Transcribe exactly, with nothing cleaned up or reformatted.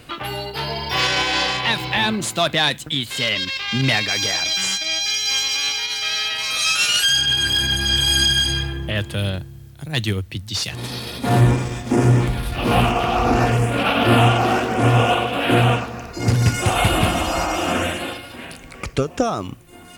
эф эм сто пять и семь мегагерц. Это радио пятьдесят. Кто там?